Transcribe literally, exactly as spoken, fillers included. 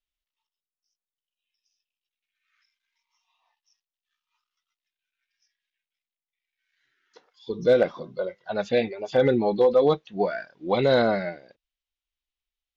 خد بالك خد بالك، انا فاهم انا فاهم الموضوع دوت و... وانا